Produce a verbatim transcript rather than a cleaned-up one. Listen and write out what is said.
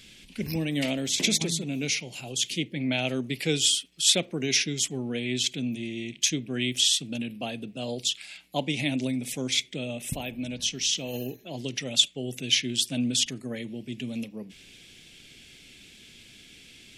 Good morning, Your Honors. Just as an initial housekeeping matter, because separate issues were raised in the two briefs submitted by the Belts, I'll be handling the first uh, five minutes or so. I'll address both issues. Then Mister Gray will be doing the rebuttal.